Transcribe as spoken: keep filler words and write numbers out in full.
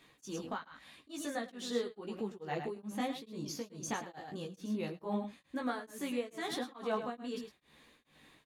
计划，意思呢就是鼓励雇主来雇佣三十岁以下的年轻员工。那么四月三十号就要关闭